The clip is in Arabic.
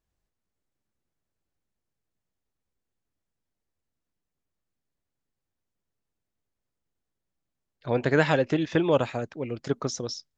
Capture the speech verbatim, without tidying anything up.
هو انت كده حلقت لي الفيلم ولا حلقت ولا قلت لي القصه بس؟